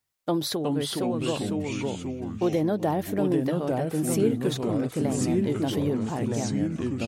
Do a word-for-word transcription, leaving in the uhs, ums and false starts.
De sover så gott. Och det är nog därför de inte hört att en cirkus kommer till ängen utanför djurparken.